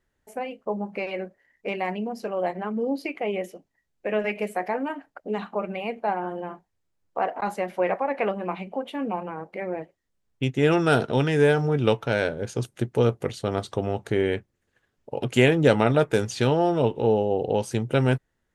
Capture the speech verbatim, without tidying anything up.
y como que el, el ánimo se lo da en la música y eso. Pero de que sacan las, las cornetas la- para- hacia afuera para que los demás escuchen, no, nada que ver. Y tiene una, una idea muy loca esos tipos de personas, como que o quieren llamar la atención o, o, o simplemente